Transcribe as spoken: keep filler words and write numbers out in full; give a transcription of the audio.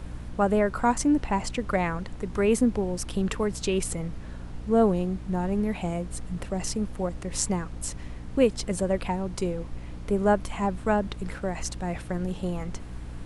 While they were crossing the pasture ground, the brazen bulls came towards Jason, lowing, nodding their heads, and thrusting forth their snouts, which, as other cattle do, they loved to have rubbed and caressed by a friendly hand.